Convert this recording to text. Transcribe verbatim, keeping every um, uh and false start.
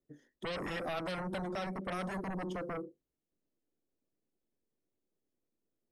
तो आधा घंटा निकाल के पढ़ा दिया करो बच्चों को।